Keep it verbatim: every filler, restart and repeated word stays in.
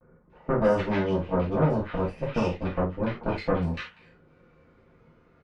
Все должны иметь возможность рассчитывать на поддержку страны.